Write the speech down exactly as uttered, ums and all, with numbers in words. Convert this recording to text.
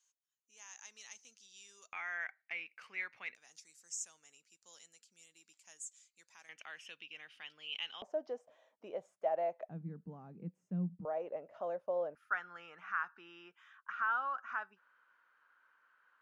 Yeah, I mean, I think you are a clear point of entry for so many people in the community because your patterns are so beginner friendly, and also just the aesthetic of your blog. It's so bright and colorful and friendly and happy. How have you